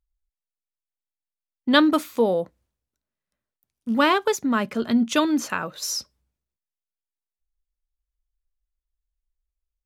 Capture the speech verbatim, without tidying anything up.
Number four. Where was Michael and John's house?